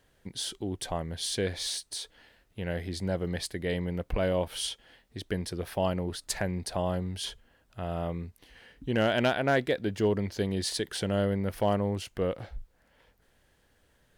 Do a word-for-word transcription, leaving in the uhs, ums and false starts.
all-time assists. You know, he's never missed a game in the playoffs. He's been to the finals ten times. Um, you know, and I, and I get the Jordan thing is six and oh in the finals, but